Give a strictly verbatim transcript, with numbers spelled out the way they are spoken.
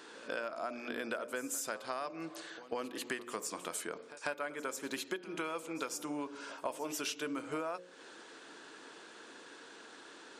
äh, an, in der Adventszeit haben. Und ich bete kurz noch dafür. Herr, danke, dass wir dich bitten dürfen, dass du auf unsere Stimme hörst.